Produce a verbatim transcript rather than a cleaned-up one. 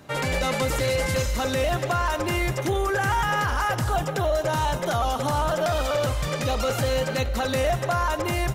तब से देखले बानी फूला कटोरा तोहर, जब से देखले बानी